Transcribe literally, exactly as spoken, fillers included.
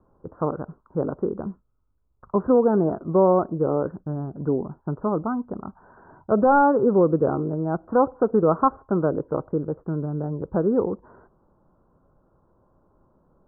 ett före hela tiden. Och frågan är, vad gör eh, då centralbankerna? Ja, där är vår bedömning att trots att vi då har haft en väldigt bra tillväxt under en längre period,